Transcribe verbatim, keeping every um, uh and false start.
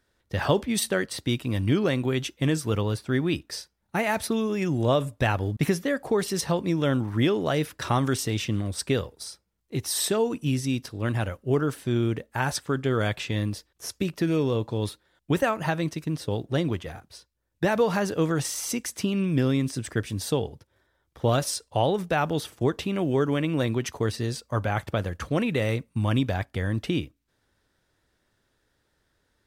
to help you start speaking a new language in as little as three weeks. I absolutely love Babbel because their courses help me learn real-life conversational skills. It's so easy to learn how to order food, ask for directions, speak to the locals without having to consult language apps. Babbel has over sixteen million subscriptions sold. Plus, all of Babbel's fourteen award-winning language courses are backed by their twenty-day money-back guarantee.